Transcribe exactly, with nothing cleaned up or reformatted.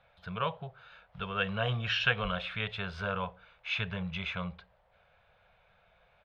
w tym roku do bodaj najniższego na świecie zero przecinek siedemdziesiąt